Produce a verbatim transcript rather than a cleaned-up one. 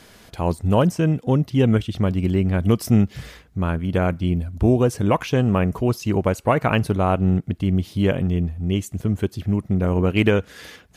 zweitausendneunzehn und hier möchte ich mal die Gelegenheit nutzen, mal wieder den Boris Lokschin, meinen Co-C E O bei Spryker, einzuladen, mit dem ich hier in den nächsten fünfundvierzig Minuten darüber rede,